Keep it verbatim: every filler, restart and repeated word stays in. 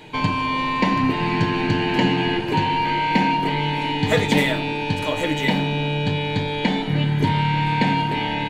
Heavy Jam. It's called Heavy Jam.